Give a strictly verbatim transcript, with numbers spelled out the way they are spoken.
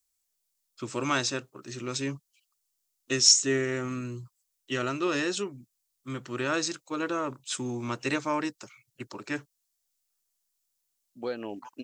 su forma de ser, por decirlo así. Este, mm, y hablando de eso, ¿me podría decir cuál era su materia favorita y por qué? Bueno,